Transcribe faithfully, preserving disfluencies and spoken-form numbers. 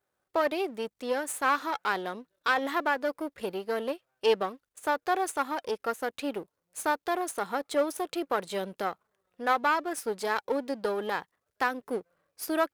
ପରେ ଦ୍ୱିତୀୟ ଶାହ ଆଲମ ଆହ୍ଲାବାଦକୁ ଫେରିଗଲେ ଏବଂ ସତରଶହ ଏକଷଠି ରୁ ସତରଶହ ଚଉଷଠି ପର୍ଯ୍ୟନ୍ତ ନବାବ ସୁଜା-ଉଦ୍-ଦୌଲା ତାଙ୍କୁ ସୁରକ୍ଷା